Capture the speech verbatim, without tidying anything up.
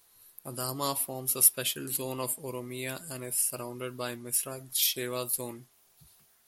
Adama forms a special zone of Oromia and is surrounded by Misraq Shewa Zone.